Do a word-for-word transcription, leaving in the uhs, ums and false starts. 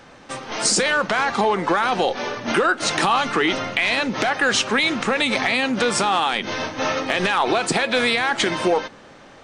Sayre Backhoe and Gravel, Gertz Concrete, and Becker Screen Printing and Design. And now let's head to the action for